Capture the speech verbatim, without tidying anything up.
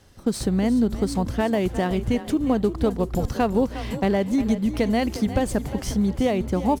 Semaine, notre centrale a été arrêtée tout le mois d'octobre pour travaux. À la digue du canal qui passe à proximité a été renforcée.